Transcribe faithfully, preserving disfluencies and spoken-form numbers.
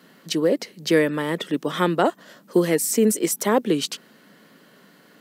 Jeremiah Tulipohamba, who has since established